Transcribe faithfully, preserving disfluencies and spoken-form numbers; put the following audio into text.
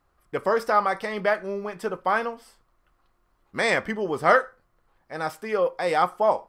The first time I came back when we went to the finals, man, people was hurt. And I still, hey, I fought.